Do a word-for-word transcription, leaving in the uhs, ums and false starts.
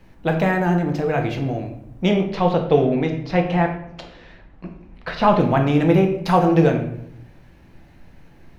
แล้วแก้หน้านี่มันใช้เวลากี่ชั่วโมงนี่เช่าสตูไม่ใช่แค่เช่าถึงวันนี้นะไม่ได้เช่าทั้งเดือน